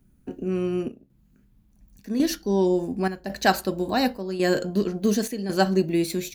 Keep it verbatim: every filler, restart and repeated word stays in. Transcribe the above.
книжку, в мене так часто буває, коли я дуже сильно заглиблююсь у